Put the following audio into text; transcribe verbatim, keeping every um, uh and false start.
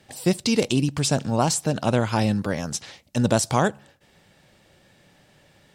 fifty to eighty percent less than other high-end brands. And the best part?